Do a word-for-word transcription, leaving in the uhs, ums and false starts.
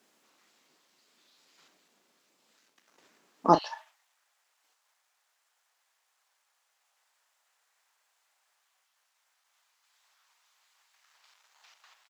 맞아요.